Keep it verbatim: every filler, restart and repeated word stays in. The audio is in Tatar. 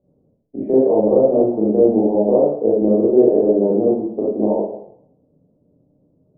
Ишәк аңгыра һәм күндәм булганга, әзмәвердәй адәмнәрне үз сыртына ала.